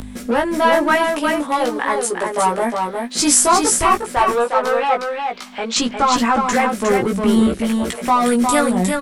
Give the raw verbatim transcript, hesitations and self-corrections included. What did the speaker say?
When thy when wife came home, home, answered the farmer, the farmer, she saw she the pack of feathers on her head, and she and thought she how dreadful it would be if it would fall and kill her.